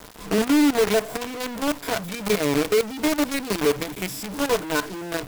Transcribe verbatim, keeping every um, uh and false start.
Dominio che accogliendo di bene e vi devo venire perché si torna in